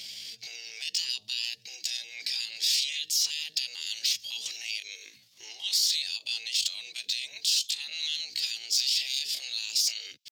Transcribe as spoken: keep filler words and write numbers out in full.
Mitarbeitenden kann viel Zeit in Anspruch nehmen, muss sie aber nicht unbedingt, denn man kann sich helfen lassen.